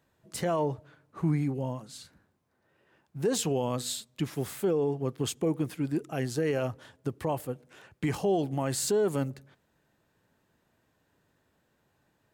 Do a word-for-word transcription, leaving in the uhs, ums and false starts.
tell who he was. This was to fulfill what was spoken through the Isaiah the prophet. Behold, my servant